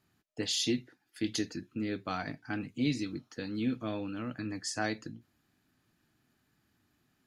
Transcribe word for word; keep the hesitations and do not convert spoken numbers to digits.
The sheep fidgeted nearby, uneasy with their new owner and excited.